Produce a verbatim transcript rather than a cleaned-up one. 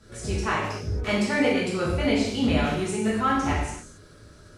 you typed, and turn it into a finished email using the context.